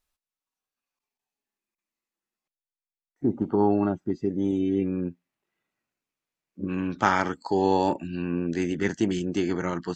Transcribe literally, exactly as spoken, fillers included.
Sì, tipo una specie di mm, mm, parco mm, dei divertimenti che però al posto